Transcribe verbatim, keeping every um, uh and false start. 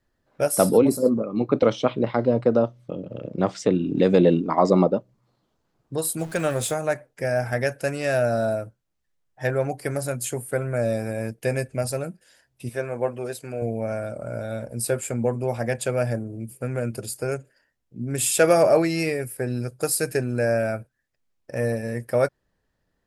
طب بس قول لي، طيب ممكن ترشح لي حاجة كده في نفس الليفل العظمة ده؟ بص ممكن ارشح لك آه، حاجات تانية حلوة. ممكن مثلا تشوف فيلم تينت مثلا. في فيلم برضو اسمه انسبشن، برضو حاجات شبه الفيلم انترستيلر، مش شبهه قوي في قصة ال- آه، الكواكب.